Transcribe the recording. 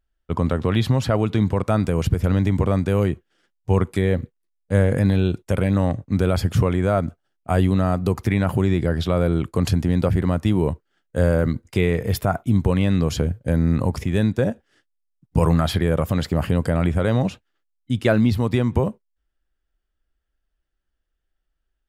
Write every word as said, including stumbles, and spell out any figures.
El contractualismo se ha vuelto importante o especialmente importante hoy porque eh, en el terreno de la sexualidad hay una doctrina jurídica que es la del consentimiento afirmativo eh, que está imponiéndose en Occidente por una serie de razones que imagino que analizaremos y que al mismo tiempo